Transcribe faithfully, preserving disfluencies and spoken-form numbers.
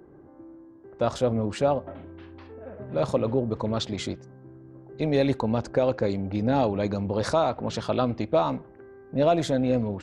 אתה עכשיו מאושר? לא יכול לגור בקומה שלישית. אם יהיה לי קומת קרקע עם גינה, אולי גם בריכה, כמו שחלמתי פעם, נראה לי שאני אהיה מאושר.